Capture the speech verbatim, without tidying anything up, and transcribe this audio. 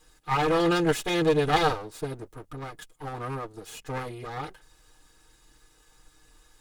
"I don't understand it at all," said the perplexed owner of the stray yacht.